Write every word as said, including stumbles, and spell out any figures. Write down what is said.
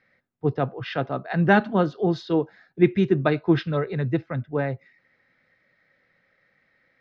put up or shut up. And that was also repeated by Kushner in a different way.